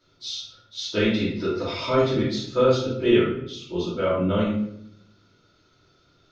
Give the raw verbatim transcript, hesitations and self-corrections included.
stated that the height of its first appearance was about nine